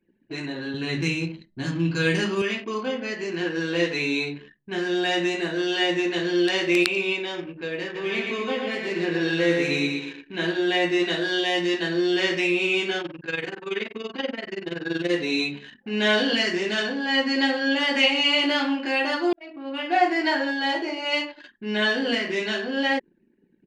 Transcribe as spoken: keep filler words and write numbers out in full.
நல்லதே நம் கடவுளை புகழ்வது நல்லதே நல்லது நல்லது நல்லதே நம் கடவுளை புகழ்வது நல்லதே நல்லது நல்லது நல்லதே நம் கடவுளை புகழ்வது நல்லதே நல்லது நல்லது நல்லதே நம் கடவுளை புகழ்வது நல்லதே நல்லது நல்லது